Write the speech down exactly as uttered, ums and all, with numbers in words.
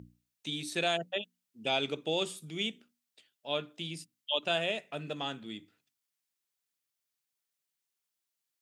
तीसरा है गालगपोस द्वीप और तीस चौथा है अंडमान द्वीप।